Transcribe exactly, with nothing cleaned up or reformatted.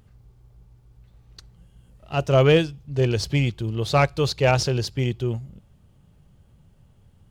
a través del Espíritu, los actos que hace el Espíritu